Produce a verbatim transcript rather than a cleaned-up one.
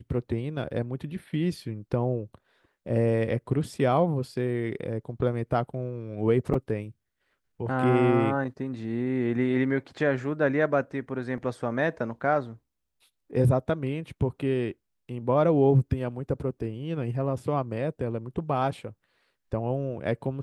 de proteína é muito difícil. Então, é, é crucial você é, complementar com whey protein. Porque Ah, entendi. Ele, ele meio que te ajuda ali a bater, por exemplo, a sua meta, no caso? Exatamente, porque embora o ovo tenha muita proteína, em relação à meta, ela é muito baixa. Então é como